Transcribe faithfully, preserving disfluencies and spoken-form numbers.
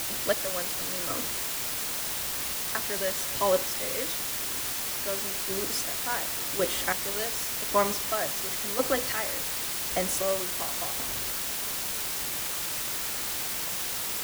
like the one from Nemo. After this polyp stage, it goes into step five, which after this, it forms buds, which can look like tires, and slowly pop off.